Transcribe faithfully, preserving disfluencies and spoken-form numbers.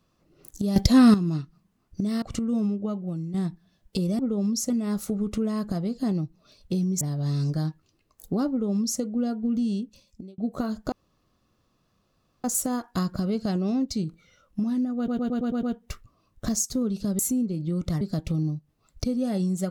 Yataama n'akutula omugwa gwonna era buli omuse n'afubutula akabe kano emisabanga wabula omusegula guli ne gukakasa akabe kano nti mwana wattu kasita oli kabe sinde gy'otala katono teri ayinza